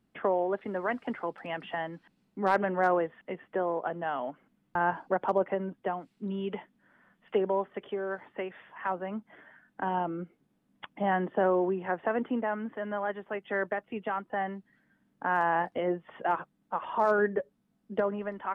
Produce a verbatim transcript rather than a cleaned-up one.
control, lifting the rent control preemption, Rod Monroe is, is still a no. Uh, Republicans don't need stable, secure, safe housing. Um, and so we have seventeen Dems in the legislature. Betsy Johnson uh, is a, a hard, don't even talk